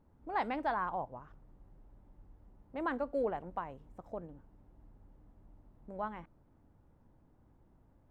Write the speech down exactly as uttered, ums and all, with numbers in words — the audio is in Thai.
เมื่อไหร่แม่งจะลาออกวะไม่มันก็กูแหละต้องไปสักคนหนึ่งมึงว่าไง